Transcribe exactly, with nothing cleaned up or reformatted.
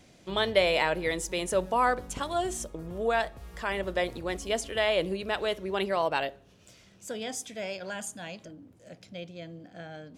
Monday out here in Spain. So Barb, tell us what kind of event you went to yesterday and who you met with. We want to hear all about it. So yesterday or last night, a Canadian uh,